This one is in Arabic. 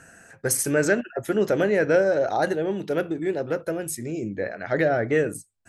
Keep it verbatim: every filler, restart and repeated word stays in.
بس ما زال من ألفين وثمانية ده عادل امام متنبئ بيه من قبلها بثمان سنين، ده يعني حاجه اعجاز.